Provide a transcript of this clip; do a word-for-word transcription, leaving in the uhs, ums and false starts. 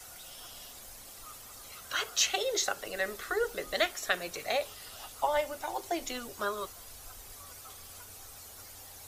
If I changed something, an improvement, the next time I did it, I would probably do my little